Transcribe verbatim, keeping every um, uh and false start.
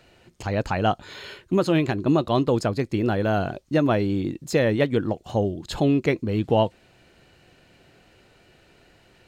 睇一睇啦。咁啊，宋慶勤咁啊講到就職典禮啦，因為即係一月六號衝擊美國。